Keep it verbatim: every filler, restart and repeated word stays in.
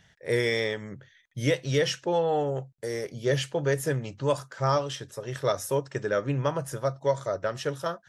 יש פה, יש פה בעצם ניתוח קר שצריך לעשות כדי להבין מה מצבת כוח האדם שלך,